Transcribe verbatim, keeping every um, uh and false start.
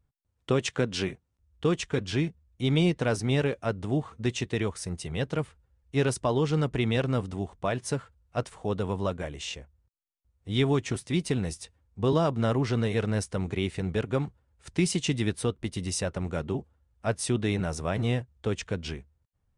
Точка G. Точка G имеет размеры от двух до четырёх сантиметров и расположена примерно в двух пальцах от входа во влагалище. Его чувствительность была обнаружена Эрнестом Грейфенбергом в тысяча девятьсот пятидесятом году, отсюда и название точка G.